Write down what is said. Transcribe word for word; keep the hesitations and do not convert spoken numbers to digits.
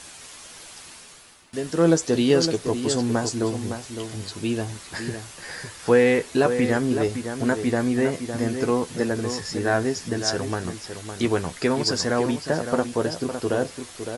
Dentro de las teorías que propuso Maslow en su vida fue la pirámide, una pirámide dentro de las necesidades del ser humano. Y bueno, ¿qué vamos a hacer ahorita para poder estructurar